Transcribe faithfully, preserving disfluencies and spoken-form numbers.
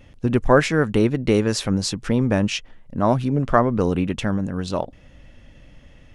The departure of David Davis from the Supreme Bench, in all human probability, determined the result.